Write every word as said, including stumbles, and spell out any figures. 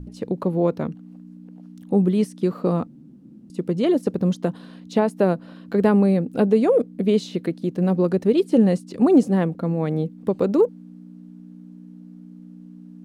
у кого-то, у близких поделятся, потому что часто, когда мы отдаем вещи какие-то на благотворительность, мы не знаем, кому они попадут.